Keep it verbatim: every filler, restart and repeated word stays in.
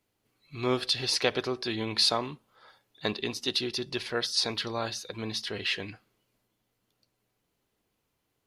Moved his capital to Yeungsam and instituted the first centralized administration.